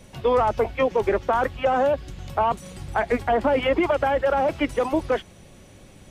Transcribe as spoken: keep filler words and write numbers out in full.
दो आतंकियों को गिरफ्तार किया है। आ, ऐसा ये भी बताया जा रहा है कि जम्मू कश्मीर